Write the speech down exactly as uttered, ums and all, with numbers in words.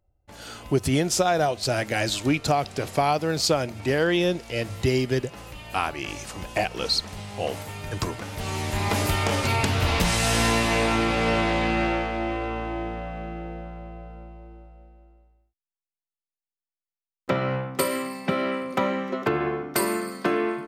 With the Inside Outside, guys, we talked to father and son, Darian and David Bobby from Atlas Home Improvement.